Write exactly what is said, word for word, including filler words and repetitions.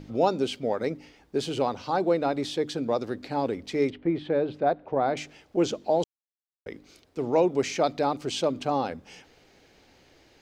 one this morning. This is on Highway ninety-six in Rutherford County. T H P says that crash was also the road was shut down for some time.